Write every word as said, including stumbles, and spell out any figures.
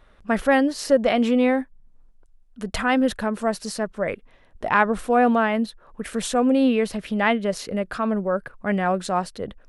"My friends," said the engineer, "the time has come for us to separate. The Aberfoyle mines, which for so many years have united us in a common work, are now exhausted.